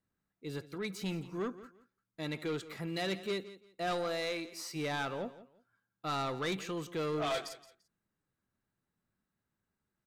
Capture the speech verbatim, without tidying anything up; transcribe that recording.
is a three-team group, and it goes Connecticut, L A, Seattle. Uh, Rachel's goes... Uh,